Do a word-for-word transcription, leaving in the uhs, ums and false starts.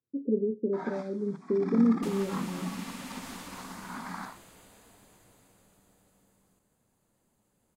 Potrebbe essere probabilmente nei primi anni.